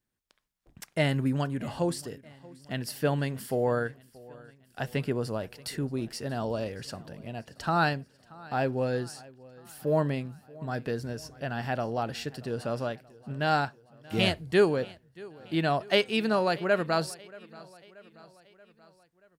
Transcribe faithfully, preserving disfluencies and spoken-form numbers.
and we want you to host it. And it's filming for, I think it was like two weeks in L A or something. And at the time, I was forming my business and I had a lot of shit to do. So I was like, nah, can't do it. You know, even though like whatever, but I was